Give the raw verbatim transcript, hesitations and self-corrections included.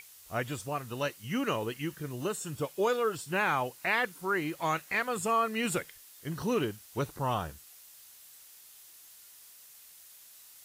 I just wanted to let you know that you can listen to Oilers Now ad-free on Amazon Music, included with Prime.